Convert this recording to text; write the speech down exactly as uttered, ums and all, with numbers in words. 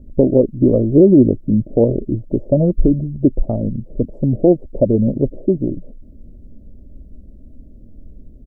But what you are really looking for is the center page of the Times with some holes cut in it with scissors.